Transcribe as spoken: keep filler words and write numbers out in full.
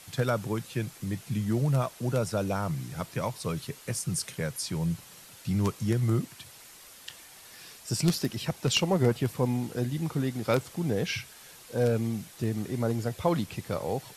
Tellerbrötchen mit Liona oder Salami. Habt ihr auch solche Essenskreationen, die nur ihr mögt? Das ist lustig. Ich habe das schon mal gehört hier vom äh, lieben Kollegen Ralf Gunesch, ähm, dem ehemaligen Sankt Pauli-Kicker auch.